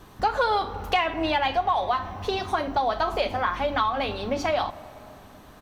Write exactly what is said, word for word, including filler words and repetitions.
ก็คือแกมีอะไรก็บอกว่าพี่คนโตต้องเสียสละให้น้องอะไรอย่างนี้ไม่ใช่หรอ